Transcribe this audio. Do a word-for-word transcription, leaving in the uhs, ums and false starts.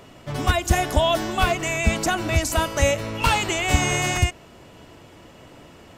ไม่ใช่คนไม่ดีฉันมีสติไม่ดี